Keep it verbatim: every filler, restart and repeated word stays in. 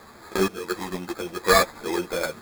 It was overheating because the frost still was bad.